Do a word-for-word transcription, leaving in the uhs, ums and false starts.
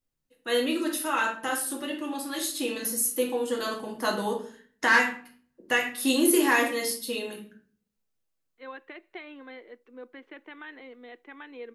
Mas, amigo, eu vou te falar, tá super em promoção na Steam. Não sei se tem como jogar no computador. Tá, tá quinze reais na Steam. Eu até tenho, mas é- meu P C é até, mane- é até maneiro.